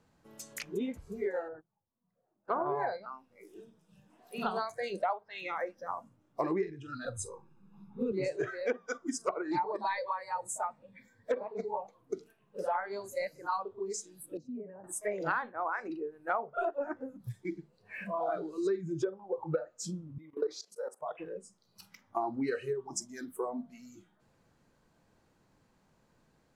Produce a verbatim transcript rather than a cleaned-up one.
This here. Oh, um, yeah, y'all ate. Eating huh? y'all things. I was saying y'all ate y'all. Oh, no, we ate it during the episode. We did, we did. We started eating. I would bite while y'all was talking. Because Aria was asking all the questions, but she didn't understand. I know, I needed to know. All right, well, ladies and gentlemen, welcome back to the Relationship Stats Podcast. Um, we are here once again from the